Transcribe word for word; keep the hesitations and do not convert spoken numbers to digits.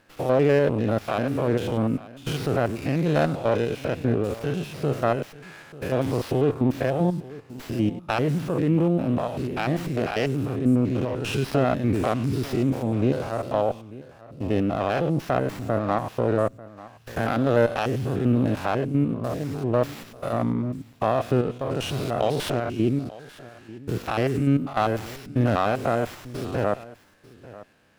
Freude und in der Vereinbarung sozusagen kennengelernt, weil es hat mir über Zwischenzustand das Forum Ferrum die Eisenverbindung und auch die einzige Eisenverbindung, die Leute Schützer im gesamten System formuliert hat, auch in den Erweiterungszeiten beim Nachfolger keine andere Eisenverbindung enthalten, was ähm, war für Leute Schützer ausschlaggebend, das Eisen als Mineralsalz der